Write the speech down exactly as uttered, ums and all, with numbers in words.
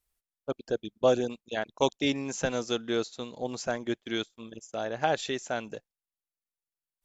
Tabii tabii, barın yani kokteylini sen hazırlıyorsun, onu sen götürüyorsun vesaire. Her şey sende.